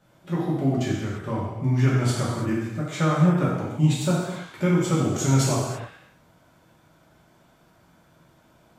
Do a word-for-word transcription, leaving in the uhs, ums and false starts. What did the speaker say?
trochu poučit, jak to může dneska chodit, tak šáhněte po knížce, kterou sebou přinesla